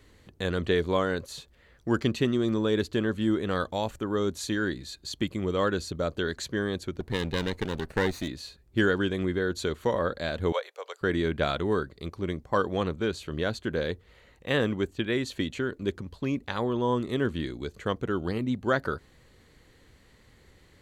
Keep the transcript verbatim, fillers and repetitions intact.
And I'm Dave Lawrence. We're continuing the latest interview in our Off the Road series, speaking with artists about their experience with the pandemic and other crises. Hear everything we've aired so far at hawaii public radio dot org, including part one of this from yesterday, and with today's feature, the complete hour-long interview with trumpeter Randy Brecker.